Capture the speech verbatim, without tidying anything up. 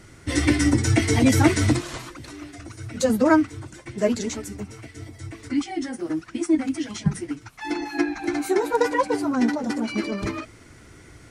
Алиса, Джаз Доран, дарите женщинам цветы. Включаю Джаз Доран. Песня «Дарите женщинам цветы». Все равно надо страшно самое, надо страшно.